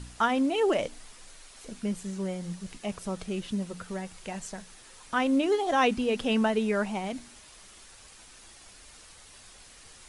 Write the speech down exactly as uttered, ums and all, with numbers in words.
"I knew it," said Missus Lynde with the exultation of a correct guesser. "I knew that idea came out of your head."